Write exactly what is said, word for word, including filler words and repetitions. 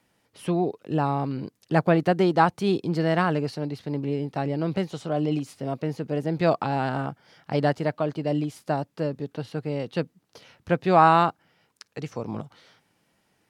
sulla la qualità dei dati in generale che sono disponibili in Italia. Non penso solo alle liste, ma penso per esempio a, ai dati raccolti dall'Istat, piuttosto che, cioè proprio a, riformulo,